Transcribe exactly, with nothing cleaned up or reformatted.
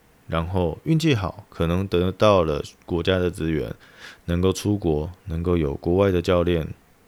然后运气好，可能得到了国家的资源，能够出国，能够有国外的教练